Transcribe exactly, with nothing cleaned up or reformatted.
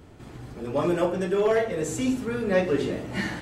When the woman opened the door in a see-through negligee.